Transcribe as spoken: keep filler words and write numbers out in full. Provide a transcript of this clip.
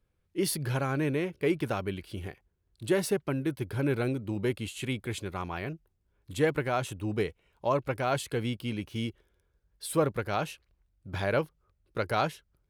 اس گھرانے نے کئی کتابیں لکھی ہیں، جیسے پنڈت گھن رنگ دوبے کی شری کرشن رامائن، جے پرکاش دوبے اور پرکاش کَوی کی لکھی سور پرکاش، بھیرَو پرکاش